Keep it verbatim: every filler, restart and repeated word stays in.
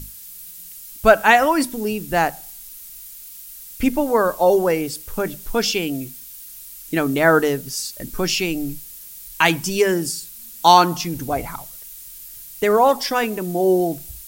But I always believed that people were always put, pushing, you know, narratives and pushing ideas onto Dwight Howard. They were all trying to mold